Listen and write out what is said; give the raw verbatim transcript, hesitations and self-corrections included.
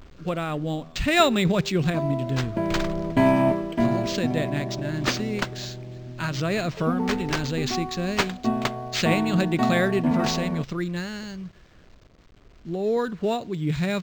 what I want. Tell me what you'll have me to do. Paul said that in Acts nine six. Isaiah affirmed it in Isaiah six eight. Samuel had declared it in First Samuel three nine. Lord, what will you have